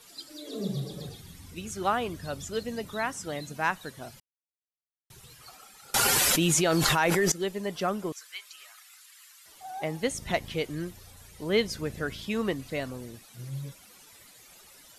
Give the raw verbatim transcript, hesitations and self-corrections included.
These lion cubs live in the grasslands of Africa. These young tigers live in the jungles of India. And this pet kitten lives with her human family.